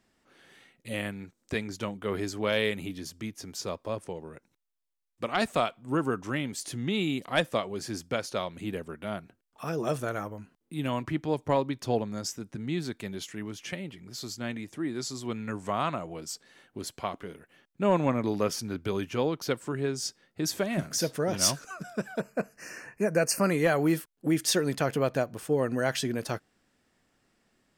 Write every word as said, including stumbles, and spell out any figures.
and things don't go his way and he just beats himself up over it. But I thought River of Dreams, to me, I thought was his best album he'd ever done. I love that album. You know, and people have probably told him this, that the music industry was changing. This was ninety-three. This is when Nirvana was was popular. No one wanted to listen to Billy Joel except for his his fans. Except for us. You know? Yeah, that's funny. Yeah, we've we've certainly talked about that before, and we're actually going to talk